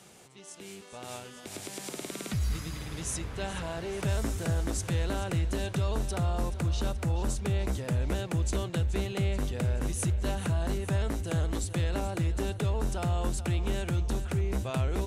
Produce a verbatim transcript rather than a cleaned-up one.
Vi slipar. Vi, vi, vi sitter här i väntan och spelar lite Dota och pushar på och smeker med motståndet vi leker. Vi sitter här i väntan och spelar lite Dota och springer runt och creepar och